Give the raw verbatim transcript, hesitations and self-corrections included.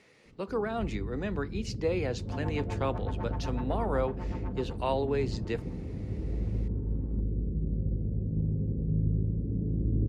Look around you. Remember, each day has plenty of troubles, but tomorrow is always different.